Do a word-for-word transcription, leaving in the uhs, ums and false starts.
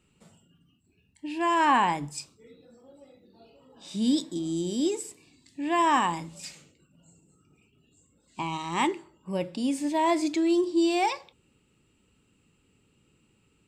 Raj. He is Raj. And what is Raj doing here?